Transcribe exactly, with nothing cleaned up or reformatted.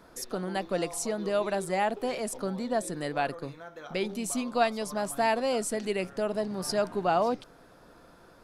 con una colección de obras de arte escondidas en el barco. veinticinco años más tarde es el director del Museo Cuba ocho.